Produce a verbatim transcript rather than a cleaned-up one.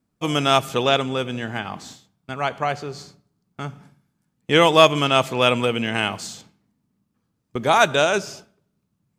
them enough to let them live in your house. Isn't that right, Prices? Huh? You don't love them enough to let them live in your house. But God does.